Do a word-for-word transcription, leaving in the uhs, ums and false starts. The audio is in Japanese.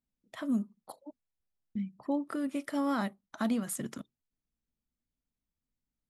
多分、こう、ね航空外科はありはすると思